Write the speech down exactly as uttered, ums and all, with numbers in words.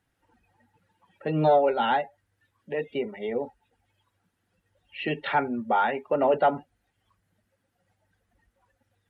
phải ngồi lại để tìm hiểu sự thành bại của nội tâm.